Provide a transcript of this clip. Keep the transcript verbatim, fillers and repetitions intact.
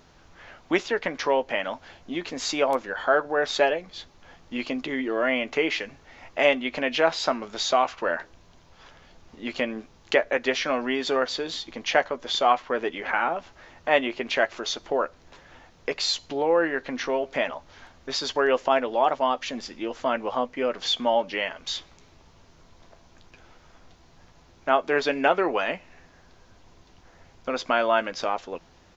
With your control panel, you can see all of your hardware settings, you can do your orientation, and you can adjust some of the software. You can get additional resources, you can check out the software that you have, and you can check for support. Explore your control panel. This is where you'll find a lot of options that you'll find will help you out of small jams. Now there's another way. Notice my alignment's off a little.